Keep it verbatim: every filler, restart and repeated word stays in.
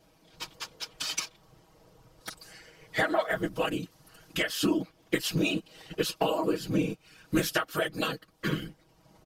Hello everybody, guess who? It's me, it's always me, Mister Pregnant.